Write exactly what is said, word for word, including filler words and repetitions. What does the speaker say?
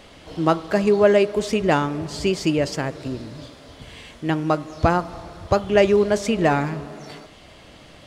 Magkahiwalay ko silang sisiyasatin. Nang magpaglayo na sila,